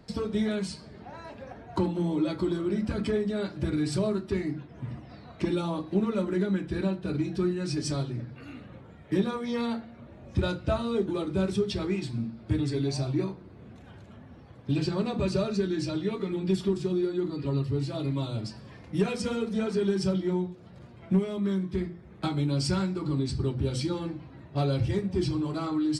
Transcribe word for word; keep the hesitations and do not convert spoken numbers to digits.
Estos días, como la culebrita aquella de resorte, que la, uno la obliga a meter al tarrito y ella se sale. Él había tratado de guardar su chavismo, pero se le salió. La semana pasada se le salió con un discurso de odio contra las Fuerzas Armadas. Y hace dos días se le salió nuevamente amenazando con expropiación a las gentes honorables